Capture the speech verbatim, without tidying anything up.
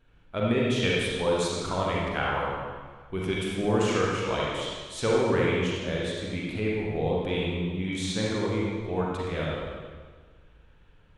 Amidships was the conning tower, with its four searchlights, so arranged as to be capable of being used singly or together.